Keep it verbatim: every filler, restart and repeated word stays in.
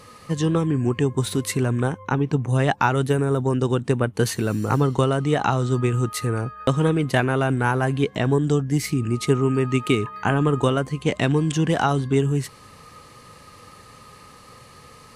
এজন্য আমি মোটেও প্রস্তুত ছিলাম না। আমি তো ভয়ে আরো জানালা বন্ধ করতে পারতেছিলাম না, আমার গলা দিয়ে আওয়াজও বের হচ্ছে না। তখন আমি জানালা না লাগিয়ে এমন দৌড় দিছি নিচের রুমের দিকে, আর আমার গলা থেকে এমন জোরে আওয়াজ বের হয়েছে